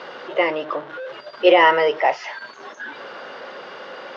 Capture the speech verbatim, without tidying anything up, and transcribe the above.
británico. Era ama de casa.